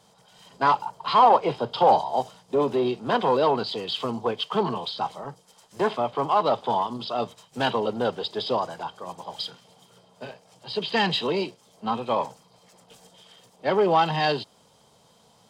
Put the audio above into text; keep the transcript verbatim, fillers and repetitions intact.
Now, how, if at all, do the mental illnesses from which criminals suffer differ from other forms of mental and nervous disorder, Doctor Oberholzer? Uh, substantially, not at all. Everyone has